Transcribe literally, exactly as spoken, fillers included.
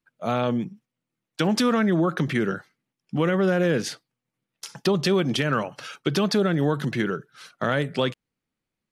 Um, don't do it on your work computer, whatever that is. Don't do it in general, but don't do it on your work computer. All right. Like